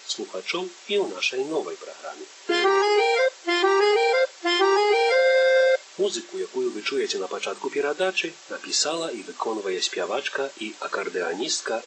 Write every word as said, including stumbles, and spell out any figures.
слухачоў і ў нашай новай праграме. Музыку, якую вы чуеце на пачатку перадачы, напісала і выконвае спявачка і акардэаністка